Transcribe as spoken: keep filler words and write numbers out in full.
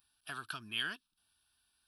Ever come near it?